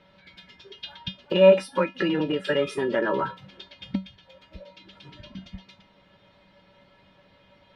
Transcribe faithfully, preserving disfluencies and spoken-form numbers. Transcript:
I-export ko yung difference ng dalawa.